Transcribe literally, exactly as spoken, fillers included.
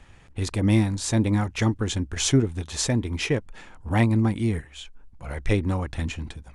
His commands sending out jumpers in pursuit of the descending ship rang in my ears, but I paid no attention to them.